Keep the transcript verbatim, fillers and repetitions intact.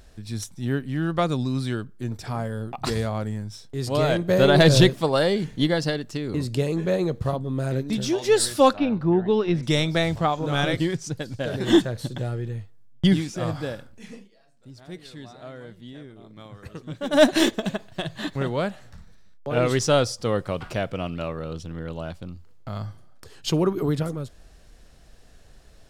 It just you're you're about to lose your entire gay audience. Is gangbang that I had Chick-fil-A? You guys had it too. Is gangbang a problematic? Did you just fucking Google is gangbang problematic? No, you said that. Text to Davide. You, you said oh. that. These pictures are of you. Wait, what? Uh, we saw a store called Capping on Melrose, and we were laughing. Uh, so what are we, are we talking about?